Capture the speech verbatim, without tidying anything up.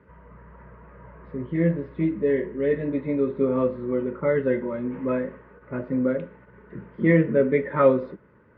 So here's the street there, right in between those two houses where the cars are going by, passing by. Here's the big house